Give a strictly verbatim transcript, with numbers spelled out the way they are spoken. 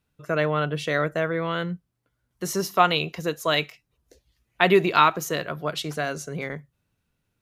that I wanted to share with everyone. This is funny because it's like I do the opposite of what she says in here.